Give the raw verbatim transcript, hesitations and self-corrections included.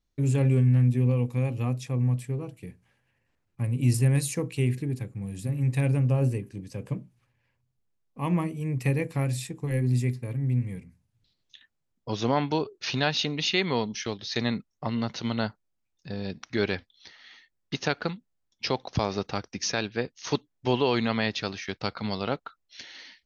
güzel yönlendiriyorlar, o kadar rahat çalım atıyorlar ki. Hani izlemesi çok keyifli bir takım o yüzden. Inter'den daha zevkli bir takım. Ama Inter'e karşı koyabilecekler mi bilmiyorum. O zaman bu final şimdi şey mi olmuş oldu senin anlatımına e, göre? Bir takım çok fazla taktiksel ve futbolu oynamaya çalışıyor takım olarak.